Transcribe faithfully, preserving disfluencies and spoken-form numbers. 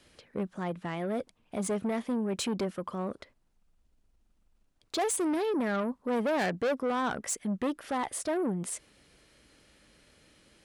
replied Violet, as if nothing were too difficult. Jess and I know where there are big logs and big flat stones.